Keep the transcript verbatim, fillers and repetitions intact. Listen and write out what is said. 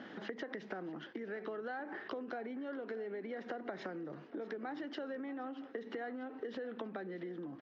fecha que estamos y recordar con cariño lo que debería estar pasando. Lo que más echo de menos este año es el compañerismo.